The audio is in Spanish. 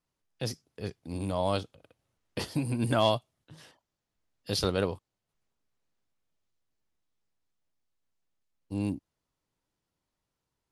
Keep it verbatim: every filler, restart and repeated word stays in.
Es, es- no, es- no, es el verbo. Mm,